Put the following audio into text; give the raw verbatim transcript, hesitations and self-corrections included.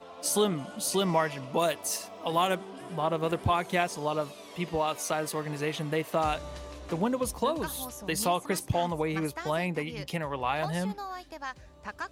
slim, slim margin. But a lot of, a lot of other podcasts, a lot of people outside this organization, they thought the window was closed. They saw Chris Paul and the way he was playing, that you can't rely on him.